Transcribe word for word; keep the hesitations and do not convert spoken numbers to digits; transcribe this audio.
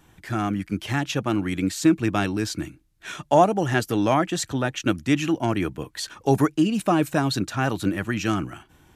You can catch up on reading simply by listening. Audible has the largest collection of digital audiobooks, over eighty-five thousand titles in every genre.